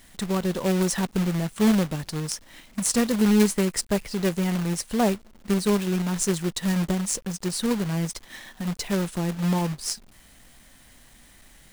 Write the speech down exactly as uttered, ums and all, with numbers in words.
to what had always happened in their former battles. Instead of the news they expected of the enemy's flight, these orderly masses returned thence as disorganized and terrified mobs.